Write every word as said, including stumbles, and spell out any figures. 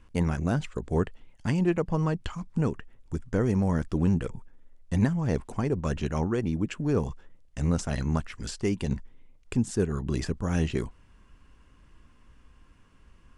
In my last report, I ended up on my top note with Barrymore at the window, and now I have quite a budget already which will, unless I am much mistaken, considerably surprise you.